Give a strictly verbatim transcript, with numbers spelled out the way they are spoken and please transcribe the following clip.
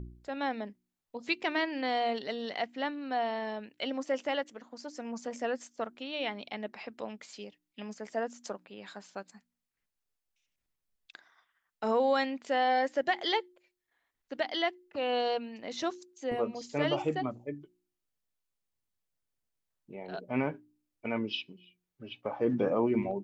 تماما. وفي كمان آه، ال- الأفلام آه، المسلسلات، بالخصوص المسلسلات التركية، يعني أنا بحبهم كثير، المسلسلات التركية خاصة. هو أنت سبق لك سبق لك آم، شفت بس انا بحب ما مسلسل؟ بحب يعني انا انا مش مش مش بحب قوي موضوع